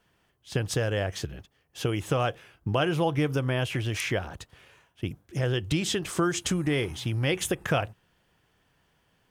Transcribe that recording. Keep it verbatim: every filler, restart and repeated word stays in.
since that accident. So he thought, might as well give the Masters a shot. So he has a decent first two days. He makes the cut.